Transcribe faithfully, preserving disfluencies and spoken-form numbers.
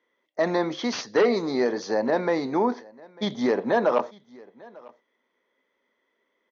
anamek-is d ayen yerzan amaynut i d-yernan ɣef